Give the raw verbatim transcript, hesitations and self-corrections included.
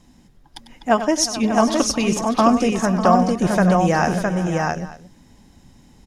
Elle reste une entreprise indépendante et familiale. familiale.